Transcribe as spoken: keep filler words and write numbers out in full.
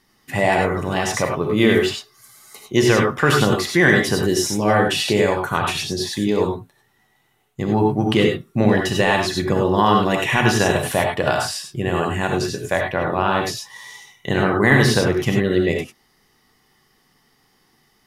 had over the last couple of years is our personal experience of this large-scale consciousness field. And we'll, we'll get more into that as we go along. Like, how does that affect us, you know, and how does it affect our lives? And our awareness of it can really make